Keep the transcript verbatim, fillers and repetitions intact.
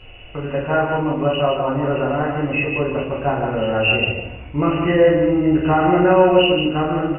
د کار کوم دوه سوه افغانۍ روزانه راکړي نو شکر د خپل کار نه راځي مخکې کارونه نه وو اوس کارونه